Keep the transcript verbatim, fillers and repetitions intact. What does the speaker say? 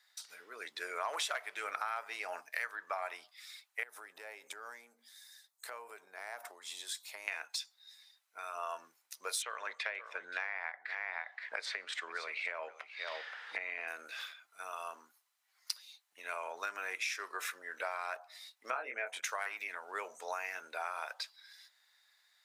They really do. I wish I could do an I V on everybody every day during COVID and afterwards. You just can't. Um, but certainly take the N A C. That seems to really help. help. And, um, you know, eliminate sugar from your diet. You might even have to try eating a real bland diet.